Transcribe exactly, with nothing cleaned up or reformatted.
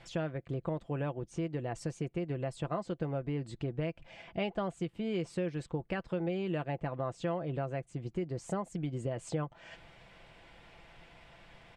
avec les contrôleurs routiers de la Société de l'assurance automobile du Québec intensifient, et ce jusqu'au quatre mai, leur intervention et leurs activités de sensibilisation.